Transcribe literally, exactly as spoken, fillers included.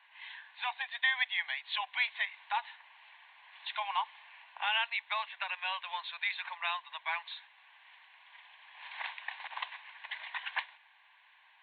It's nothing to do with you, mate, so beat it. Dad, what's going on? And Anthony Belcher had a melder one, so these will come round on the bounce.